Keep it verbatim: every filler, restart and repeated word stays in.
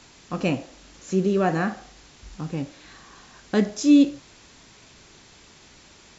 okay silly one ah okay a ge~